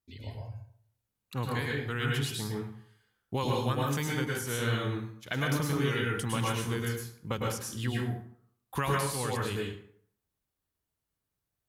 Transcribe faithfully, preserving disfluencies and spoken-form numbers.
anymore. Okay, okay, very interesting. interesting. Well, well, one, one thing, thing that um, I'm not familiar too much with it, but, but you crowdsourced the